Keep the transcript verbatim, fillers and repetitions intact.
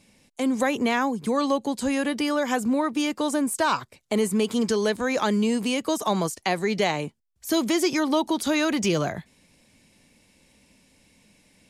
And right now, your local Toyota dealer has more vehicles in stock and is making delivery on new vehicles almost every day. So visit your local Toyota dealer.